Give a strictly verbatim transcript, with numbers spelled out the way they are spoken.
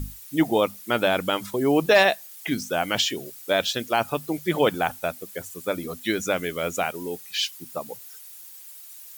nyugodt mederben folyó, de küzdelmes jó versenyt láthattunk. Ti hogy láttátok ezt az Elliott győzelmével záruló kis futamot?